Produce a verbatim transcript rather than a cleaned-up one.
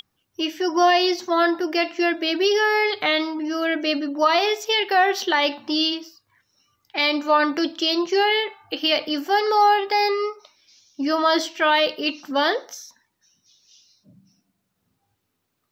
If you guys want to get your baby girl and your baby boy's haircuts like these and want to change your hair even more, then you must try it once.